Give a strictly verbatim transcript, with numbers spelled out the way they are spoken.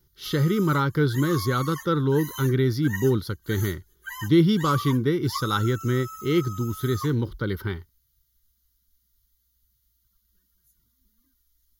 شہری مراکز میں زیادہ تر لوگ انگریزی بول سکتے ہیں، دیہی باشندے اس صلاحیت میں ایک دوسرے سے مختلف ہیں۔